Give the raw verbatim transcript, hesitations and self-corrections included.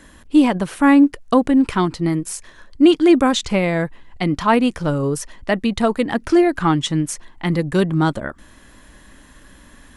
He had the frank, open countenance, neatly brushed hair, and tidy clothes that betoken a clear conscience and a good mother.